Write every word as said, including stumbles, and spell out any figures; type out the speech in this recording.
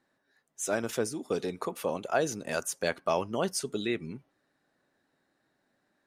Seine Versuche, den Kupfer- und Eisenerzbergbau neu zu beleben